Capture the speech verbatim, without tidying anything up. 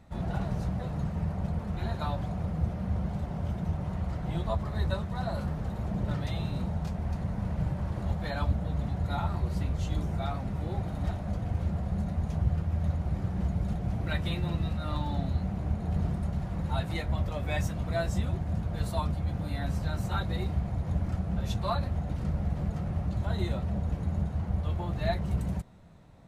Bem legal. E eu tô aproveitando para também operar um pouco do carro, sentir o carro um pouco, né? Para quem não, não havia controvérsia no Brasil, o pessoal que me conhece já sabe aí a história. Aí, ó, double deck